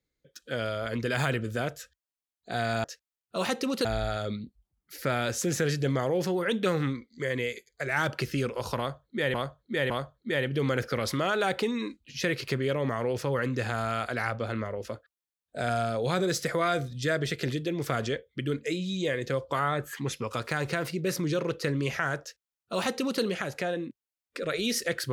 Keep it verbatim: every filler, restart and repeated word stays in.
عند الأهالي بالذات أو حتى مت فالسلسلة جدا معروفة وعندهم يعني ألعاب كثير أخرى يعني يعني يعني بدون ما نذكر أسماء لكن شركة كبيرة ومعروفة وعندها ألعابها المعروفة. وهذا الاستحواذ جاء بشكل جدا مفاجئ بدون أي يعني توقعات مسبقة. كان كان في بس مجرد تلميحات أو حتى مو تلميحات. كان رئيس إكس